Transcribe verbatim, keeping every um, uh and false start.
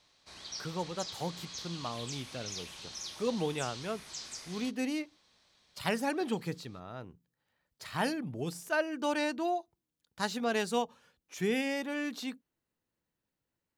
그거보다 더 깊은 마음이 있다는 것이죠. 그건 뭐냐 하면 우리들이 잘 살면 좋겠지만 잘 못 살더라도 다시 말해서 죄를 짓